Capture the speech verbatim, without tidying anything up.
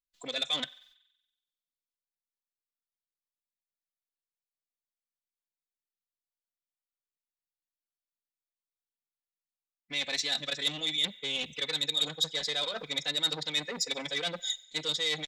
como de la fauna. Me parecía, me parecería muy bien. Eh, creo que también tengo algunas cosas que hacer ahora porque me están llamando justamente, se le me está llorando. Entonces me